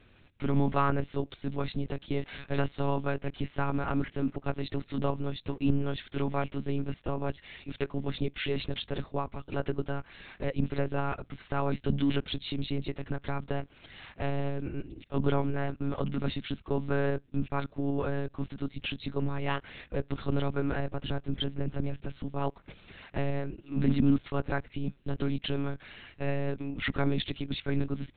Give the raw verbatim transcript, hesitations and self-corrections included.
promowane są psy właśnie takie rasowe, takie same, a my chcemy pokazać tą cudowność, tą inność, w którą warto zainwestować i w taką właśnie przyjaźń na czterech łapach, dlatego ta e, impreza powstała. Jest to duże przedsięwzięcie, tak naprawdę e, ogromne. Odbywa się wszystko w Parku e, Konstytucji trzeciego maja e, pod honorowym e, patronatem prezydenta miasta Suwałk. E, będzie mnóstwo atrakcji, na to liczymy. E, szukamy jeszcze jakiegoś fajnego zespołu.